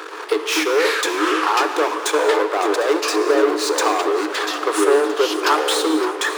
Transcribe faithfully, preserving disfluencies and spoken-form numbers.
In short, our doctor, in about eight days' time, performed an absolute